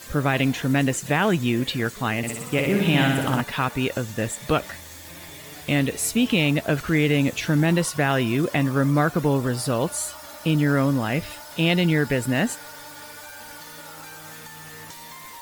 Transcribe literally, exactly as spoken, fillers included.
providing tremendous value to your clients, get your hands on a copy of this book. And speaking of creating tremendous value and remarkable results in your own life and in your business,